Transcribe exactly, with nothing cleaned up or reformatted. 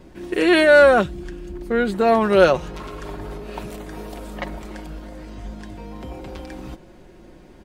Yeah, first down rail.